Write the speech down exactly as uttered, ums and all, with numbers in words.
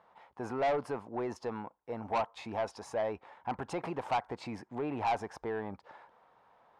There's loads of wisdom in what she has to say, and particularly the fact that she really has experienced